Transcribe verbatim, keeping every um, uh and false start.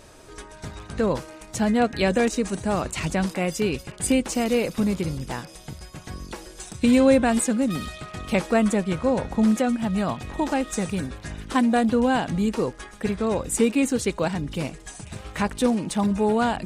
또 저녁 여덟 시부터 자정까지 세 차례 보내드립니다. 비오의 방송은 객관적이고 공정하며 포괄적인 한반도와 미국 그리고 세계 소식과 함께 각종 정보와